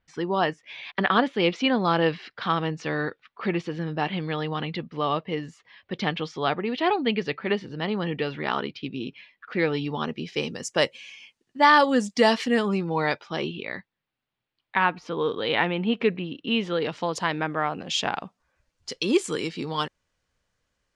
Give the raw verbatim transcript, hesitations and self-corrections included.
was. And honestly, I've seen a lot of comments or criticism about him really wanting to blow up his potential celebrity, which I don't think is a criticism. Anyone who does reality T V, clearly you want to be famous, but that was definitely more at play here. Absolutely. I mean, he could be easily a full-time member on the show. To easily, if you want.